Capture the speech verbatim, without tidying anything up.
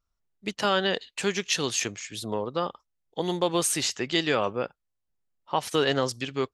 Bir tane çocuk çalışıyormuş bizim orada. Onun babası işte geliyor abi. Haftada en az bir böyle